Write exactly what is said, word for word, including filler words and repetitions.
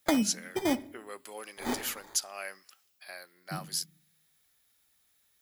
So we were born in a different time, and now is